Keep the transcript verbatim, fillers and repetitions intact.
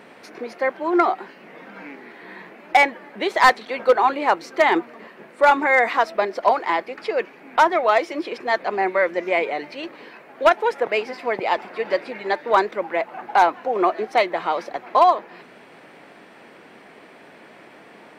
Mister Puno. And this attitude could only have stemmed from her husband's own attitude. Otherwise, since she is not a member of the D I L G, what was the basis for the attitude that she did not want uh, Puno inside the house at all?